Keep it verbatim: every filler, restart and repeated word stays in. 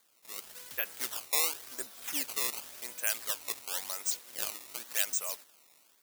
that gives all the people in terms of performance, in terms of